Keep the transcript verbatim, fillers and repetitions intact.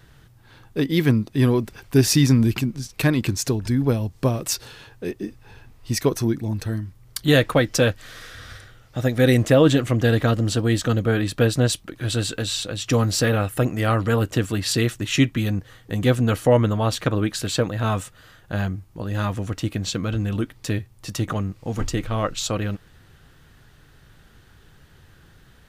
Even, you know, this season, they can, Kenny can still do well, but it, he's got to look long term. Yeah, quite. Uh, I think very intelligent from Derek Adams the way he's gone about his business, because as as, as John said, I think they are relatively safe. They should be, and, and given their form in the last couple of weeks, they certainly have. Um, well, they have overtaken St Mirren. They look to to take on overtake Hearts. Sorry on.